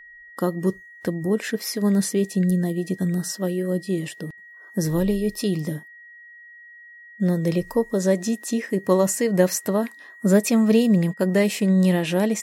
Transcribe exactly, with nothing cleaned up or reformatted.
Как будто больше всего на свете ненавидит она свою одежду. Звали ее Тильда. Но далеко позади тихой полосы вдовства, за тем временем, когда еще не рожались